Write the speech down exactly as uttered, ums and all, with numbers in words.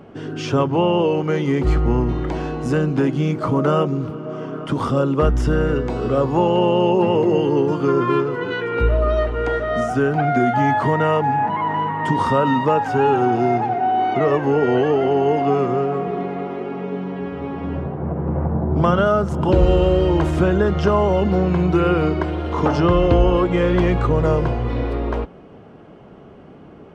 شبام یک بار زندگی کنم تو خلوت رواقه، زندگی کنم تو خلوت رواقه. من از قافل جا مونده کجا گریه کنم،